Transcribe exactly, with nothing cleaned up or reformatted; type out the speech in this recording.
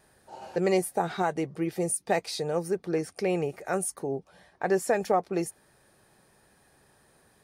The minister had a brief inspection of the police clinic and school at the Central Police